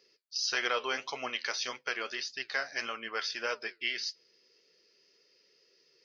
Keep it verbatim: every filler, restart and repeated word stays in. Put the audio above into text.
Se graduó en Comunicación Periodística en la Universidad de East.